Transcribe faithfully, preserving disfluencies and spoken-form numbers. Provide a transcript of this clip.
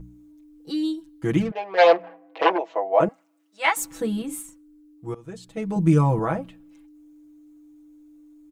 E. Good evening, ma'am. Table for one? Yes, please. Will this table be all right?